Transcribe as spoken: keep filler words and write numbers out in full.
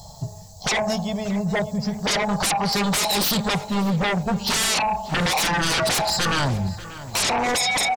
Kendi gibi nice küçüklerin kapısında ışık öptüğünü gördükçe bunu anlayacaksın.